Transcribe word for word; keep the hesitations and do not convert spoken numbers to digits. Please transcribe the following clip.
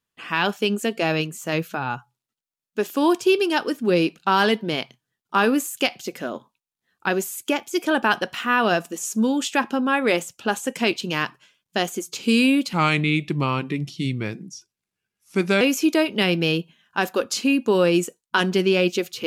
how things are going so far. Before teaming up with Whoop, I'll admit, I was sceptical. I was sceptical about the power of the small strap on my wrist plus a coaching app versus two tiny, demanding humans. For those who don't know me, I've got two boys under the age of two.